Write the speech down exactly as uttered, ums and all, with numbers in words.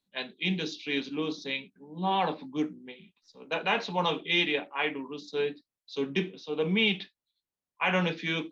and industry is losing a lot of good meat. So that, that's one of the area I do research. So, dip, so the meat, I don't know if you